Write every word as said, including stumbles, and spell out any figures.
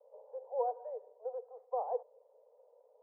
C'est trop assez, ne me touche pas.